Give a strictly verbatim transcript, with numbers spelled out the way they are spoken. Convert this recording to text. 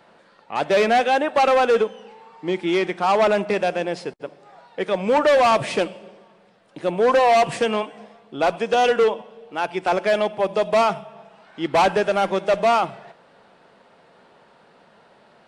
అదైనా కానీ పర్వాలేదు, మీకు ఏది కావాలంటే అదనే సిద్ధం. ఇక మూడవ ఆప్షన్ ఇక మూడవ ఆప్షను లబ్ధిదారుడు నాకు ఈ తలకాయ నొప్పి వద్దబ్బా, ఈ బాధ్యత నాకు వద్దబ్బా,